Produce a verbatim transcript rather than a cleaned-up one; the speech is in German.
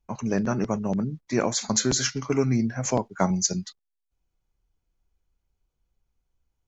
auch in Ländern übernommen, die aus französischen Kolonien hervorgegangen sind.